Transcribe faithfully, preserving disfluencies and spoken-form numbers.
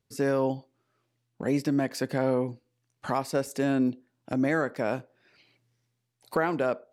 Brazil, raised in Mexico, processed in America, ground up